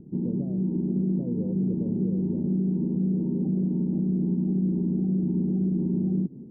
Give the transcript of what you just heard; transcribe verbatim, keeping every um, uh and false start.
手在在揉这个东西一样。